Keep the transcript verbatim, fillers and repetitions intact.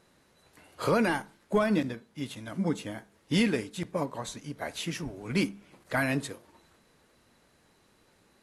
河南关联的疫情呢，目前已累计报告是一百七十五例感染者。